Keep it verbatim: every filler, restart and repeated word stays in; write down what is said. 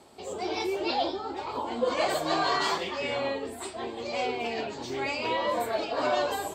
And this one is a trans